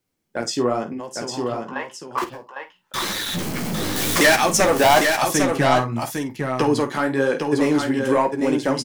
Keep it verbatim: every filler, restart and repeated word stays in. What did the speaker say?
That's your uh, not that's so your hot, uh, not so hot take. Yeah, outside of that, yeah, I, outside think, of that um, I think um, those are kind of the names we drop when it comes